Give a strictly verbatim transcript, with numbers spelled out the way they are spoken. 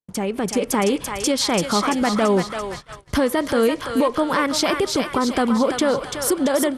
cháy và chữa cháy, chia sẻ khó khăn ban đầu. Thời gian tới, Bộ Công an sẽ tiếp tục quan tâm hỗ trợ, giúp đỡ đơn